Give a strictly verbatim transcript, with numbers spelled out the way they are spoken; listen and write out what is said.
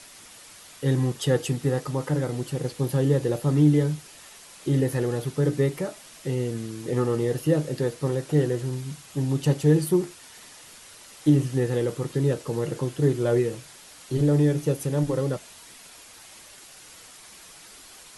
el muchacho empieza como a cargar mucha responsabilidad de la familia y le sale una super beca en, en una universidad. Entonces ponle que él es un, un muchacho del sur y le sale la oportunidad como de reconstruir la vida. Y en la universidad se enamora de una